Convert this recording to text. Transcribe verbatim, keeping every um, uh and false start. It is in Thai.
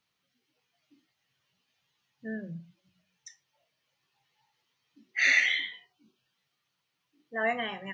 อืมแล้วยังไงแม่